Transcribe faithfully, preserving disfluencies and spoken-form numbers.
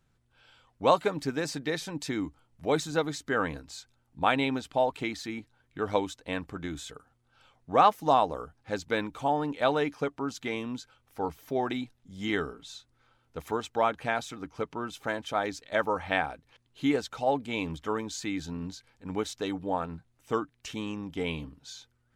Welcome to this edition to Voices of Experience. My name is Paul Casey, your host and producer. Ralph Lawler has been calling L A Clippers games for forty years. The first broadcaster the Clippers franchise ever had. He has called games during seasons in which they won thirteen games.